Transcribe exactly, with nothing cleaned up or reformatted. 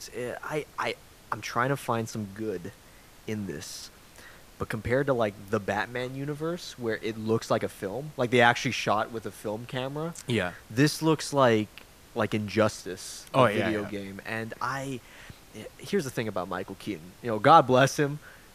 I, I, I'm trying to find some good in this. But compared to, like, the Batman universe, where it looks like a film, like they actually shot with a film camera. Yeah. This looks like, like Injustice, a oh, video yeah, yeah. game. And I, here's the thing about Michael Keaton. You know, God bless him.